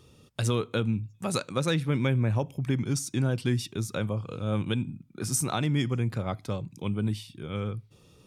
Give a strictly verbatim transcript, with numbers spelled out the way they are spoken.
Also, ähm, was, was eigentlich mein, mein Hauptproblem ist, inhaltlich, ist einfach, äh, wenn, es ist ein Anime über den Charakter. Und wenn ich, äh,